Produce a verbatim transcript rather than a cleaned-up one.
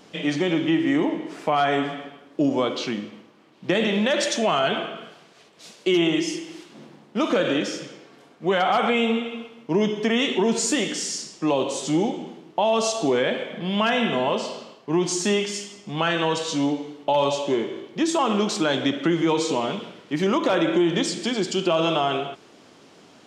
is going to give you five over three. Then the next one is, look at this. We're having root three, root six plus two all square minus root six minus two all square. This one looks like the previous one. If you look at the equation, this, this is two thousand